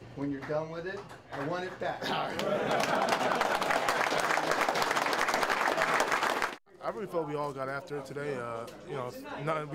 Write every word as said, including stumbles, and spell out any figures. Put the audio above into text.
When you're done with it, I want it back. I really felt we all got after it today. Uh, you know, not,